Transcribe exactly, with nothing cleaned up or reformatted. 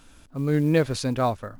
A munificent offer.